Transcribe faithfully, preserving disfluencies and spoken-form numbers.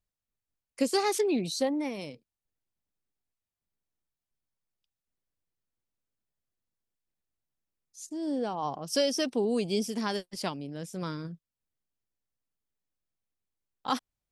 可是她是女生呢、欸。是哦，所以所以普乌已经是他的小名了，是吗？啊，